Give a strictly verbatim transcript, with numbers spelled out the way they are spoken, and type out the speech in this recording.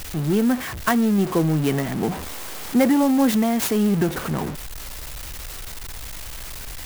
Jim ani nikomu jinému. Nebylo možné se jich dotknout.